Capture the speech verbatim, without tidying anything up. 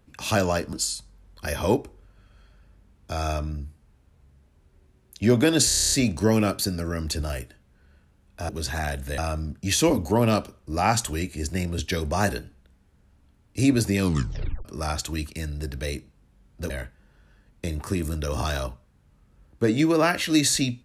highlights, I hope. Um, you're going to see grown-ups in the room tonight. Uh, was had there. Um, you saw a grown-up last week. His name was Joe Biden. He was the only last week in the debate there in Cleveland, Ohio. But you will actually see